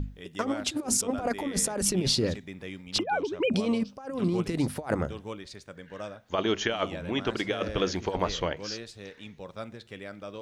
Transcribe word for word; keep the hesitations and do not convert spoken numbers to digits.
A motivação para começar a se mexer. Thiago Meneghini para o Inter informa. Valeu, Thiago. Muito obrigado pelas informações.